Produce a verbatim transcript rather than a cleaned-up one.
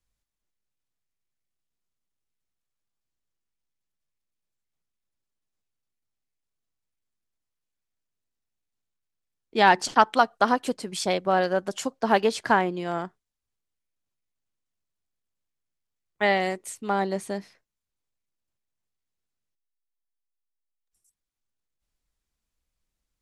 Ya çatlak daha kötü bir şey bu arada da çok daha geç kaynıyor. Evet, maalesef.